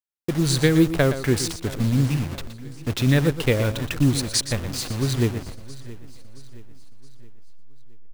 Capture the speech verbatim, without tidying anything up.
It was very characteristic of him indeed that he never cared at whose expense he was living.